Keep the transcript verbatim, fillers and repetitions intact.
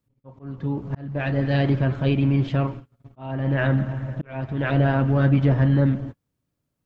فقلت هل بعد ذلك الخير من شر؟ قال نعم، دعاة على أبواب جهنم.